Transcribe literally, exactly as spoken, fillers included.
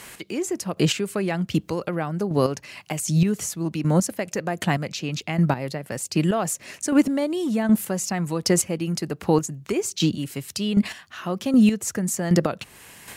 is a top issue for young people around the world, as youths will be most affected by climate change and biodiversity loss. So with many young first-time voters heading to the polls this G E fifteen, how can youths concerned about